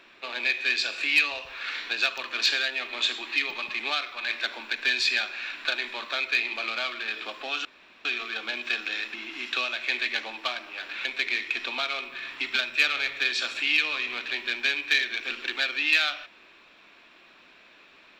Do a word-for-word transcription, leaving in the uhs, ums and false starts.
En este desafío de ya por tercer año consecutivo continuar con esta competencia tan importante es invalorable de tu apoyo y obviamente el de y, y toda la gente que acompaña, gente que, que tomaron y plantearon este desafío y nuestro intendente desde el primer día